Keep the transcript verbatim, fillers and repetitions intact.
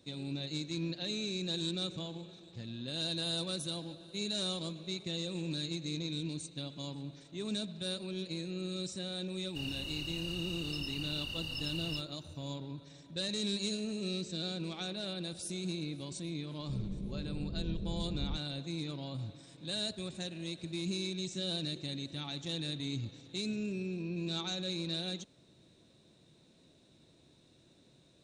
يومئذ أين المفر كلا لا وزر إلى ربك يومئذ المستقر ينبأ الإنسان يومئذ بما قدم وأخر بل الإنسان على نفسه بصيرة ولو ألقى معاذيره لا تحرك به لسانك لتعجل به إن علينا